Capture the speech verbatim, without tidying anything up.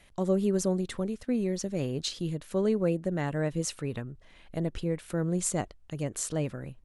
Although he was only twenty-three years of age, he had fully weighed the matter of his freedom and appeared firmly set against slavery.